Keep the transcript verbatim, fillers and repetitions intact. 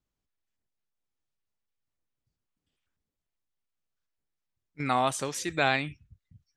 Nossa, ou se dá, hein?